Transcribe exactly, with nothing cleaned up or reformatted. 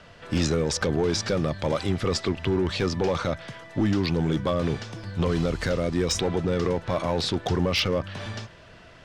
Izraelska vojska napala infrastrukturu Hezbolaha u južnom Libanu. Novinarka radija Slobodna Evropa Alsu Kurmaševa